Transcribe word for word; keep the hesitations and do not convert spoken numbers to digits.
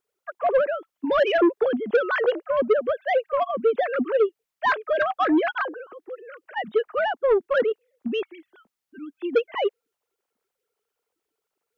ମରିୟମକୁ ଯଜମାନଙ୍କ ବ୍ୟବସାୟିକ ଅଭିଯାନ ଭଳି ତାଙ୍କର ଅନ୍ୟ ଆଗ୍ରହପୂର୍ଣ୍ଣ କାର୍ଯ୍ୟକଳାପ ଉପରେ ବିଶେଷ ରୁଚି ଦେଖାଇ